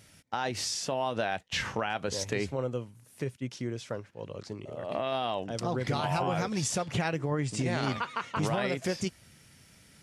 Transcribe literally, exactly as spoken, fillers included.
I saw that travesty. Yeah, he's one of the fifty cutest French bulldogs in New York. Oh, oh God! How, how many subcategories do you yeah. need? He's right? one of the fifty.